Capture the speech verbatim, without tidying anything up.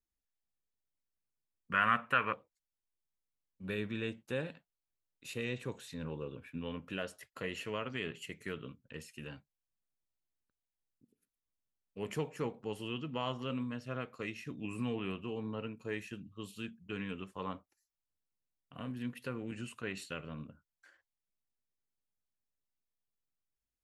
Ben hatta ba- Beyblade'de şeye çok sinir oluyordum. Şimdi onun plastik kayışı vardı ya, çekiyordun eskiden. O çok çok bozuluyordu. Bazılarının mesela kayışı uzun oluyordu. Onların kayışı hızlı dönüyordu falan. Ama bizimki tabii ucuz kayışlardan da.